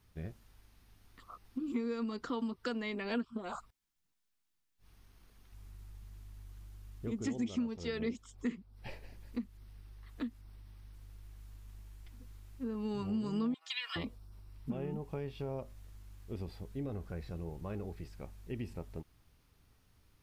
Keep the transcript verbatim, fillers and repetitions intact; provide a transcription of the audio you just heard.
ね。いや、まあ顔真っ赤になりながら、よくちょっと気飲んだな、持ち悪いっそれも。つって。でもう、もう飲み俺も、きれない。うん。前の会社、嘘そう、今の会社の前のオフィスか、恵比寿だった